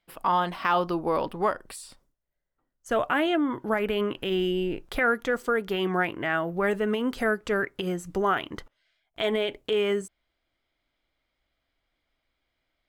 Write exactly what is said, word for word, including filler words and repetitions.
on how the world works. So I am writing a character for a game right now where the main character is blind. And it is